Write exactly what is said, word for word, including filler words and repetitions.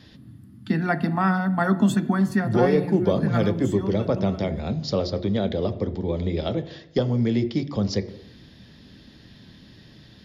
Buaya kubang menghadapi beberapa tantangan, salah satunya adalah perburuan liar yang memiliki konsekuensi